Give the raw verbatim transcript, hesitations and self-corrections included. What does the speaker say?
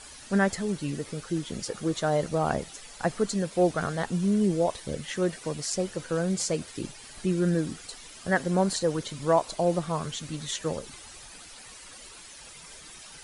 When I told you the conclusions at which I had arrived, I put in the foreground that Mimi Watford should, for the sake of her own safety, be removed, and that the monster which had wrought all the harm should be destroyed.